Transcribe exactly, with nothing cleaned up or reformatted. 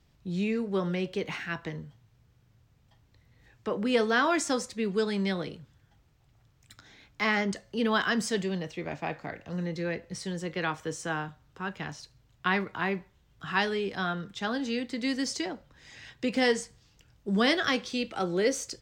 You will make it happen. But we allow ourselves to be willy-nilly. And you know what? I'm still doing a three by five card. I'm going to do it as soon as I get off this uh, podcast. I, I highly um, challenge you to do this too. Because when I keep a list